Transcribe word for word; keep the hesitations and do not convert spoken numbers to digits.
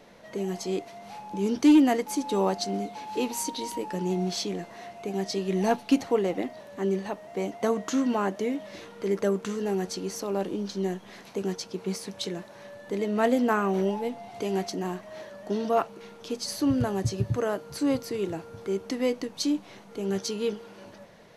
Tengachi Yunti Nalitsi Joachini, A B C D Kane Michila, Tengachi love kit for leve, and il happe, Daudru Madu, the Daudru Nangachi solar engineer, Tengachi Besupchila, the Malena Ove, Tengachina, Gumba, Kitchum Nangachi Pura Tue Tuila, the Tube Tupchi, Tengachi.